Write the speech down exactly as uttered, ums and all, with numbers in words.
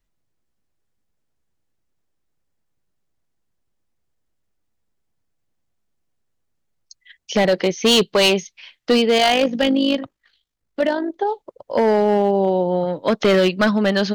Claro que sí, pues tu idea es venir pronto o, o te doy más o menos